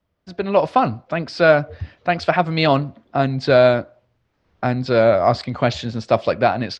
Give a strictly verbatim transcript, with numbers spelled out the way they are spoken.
It's been a lot of fun. Thanks, uh, thanks for having me on and uh, and uh, asking questions and stuff like that. And it's